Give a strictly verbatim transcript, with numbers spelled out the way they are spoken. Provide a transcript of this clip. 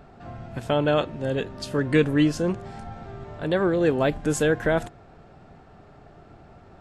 I found out that it's for good reason. I never really liked this aircraft.